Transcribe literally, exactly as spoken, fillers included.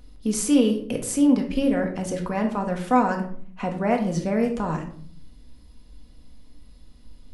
You see, it seemed to Peter as if Grandfather Frog had read his very thought.